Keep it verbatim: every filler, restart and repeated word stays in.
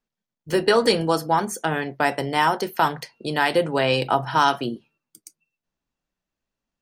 The building was once owned by the now defunct United Way of Harvey.